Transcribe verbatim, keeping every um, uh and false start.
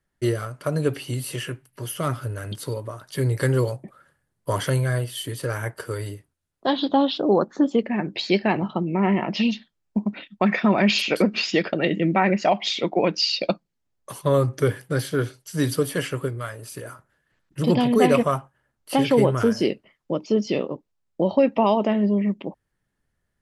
对呀，它那个皮其实不算很难做吧？就你跟着我，网上应该学起来还可以。但是但是我自己擀皮擀的很慢呀，就是我我擀完十个皮，可能已经半个小时过去了。哦，对，那是自己做确实会慢一些啊。如对，果不但是但是贵的话，其实可以但是我自买。己我自己我会包，但是就是不。